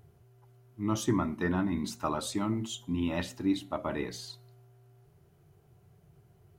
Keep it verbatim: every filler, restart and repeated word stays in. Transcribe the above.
No s'hi mantenen instal·lacions ni estris paperers.